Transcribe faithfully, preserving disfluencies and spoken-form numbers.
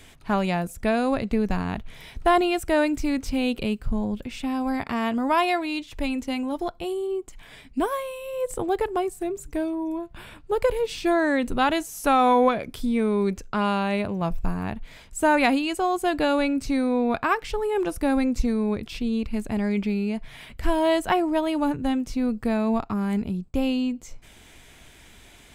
Hell yes, go do that. Then he is going to take a cold shower, and Mariah reached painting level eight. Nice! Look at my Sims go. Look at his shirt. That is so cute. I love that. So yeah, he's also going to, actually I'm just going to cheat his energy because I really want them to go on a date.